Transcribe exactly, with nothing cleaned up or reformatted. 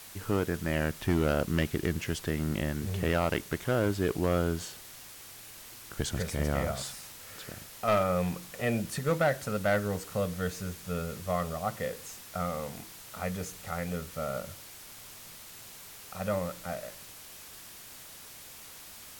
hood in there to uh, make it interesting and mm-hmm. chaotic because it was Christmas, Christmas chaos. chaos. That's right. Um, and to go back to the Bad Girls Club versus the Von Rockets, um, I just kind of, uh, I don't, I,